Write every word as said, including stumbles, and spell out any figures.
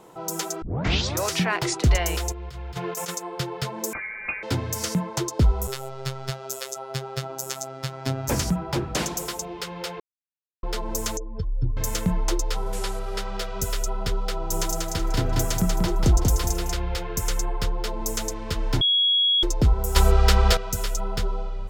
Your tracks today.